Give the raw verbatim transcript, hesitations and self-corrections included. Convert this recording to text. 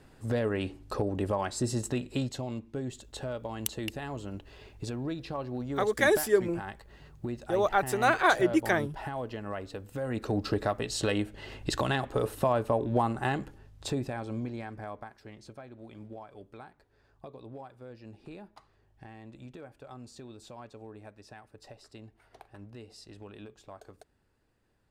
Very cool device. This is the Eton Boost Turbine two thousand. It's a rechargeable U S B battery pack with a hand turbine power generator. Very cool trick up its sleeve. It's got an output of five volt one amp, two thousand milliamp hour battery, and it's available in white or black. I've got the white version here, and you do have to unseal the sides. I've already had this out for testing, and this is what it looks like.